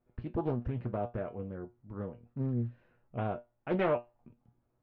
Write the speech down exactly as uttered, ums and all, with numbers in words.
People don't think about that when they're brewing. Mm. Uh, I know